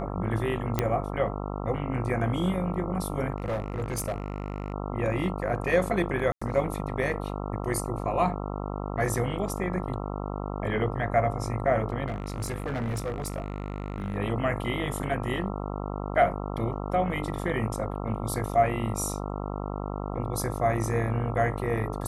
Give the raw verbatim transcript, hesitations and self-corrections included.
Eu levei ele um dia lá, falei, ó, vamos um dia na minha e um dia eu vou na sua, né, pra, pra testar. E aí, até eu falei pra ele, ó, você me dá um feedback depois que eu falar, mas eu não gostei daqui. Aí ele olhou pra minha cara e falou assim, cara, eu também não, se você for na minha, você vai gostar. E aí eu marquei, aí fui na dele, cara, totalmente diferente, sabe? Quando você faz, quando você faz é, num lugar que é, tipo,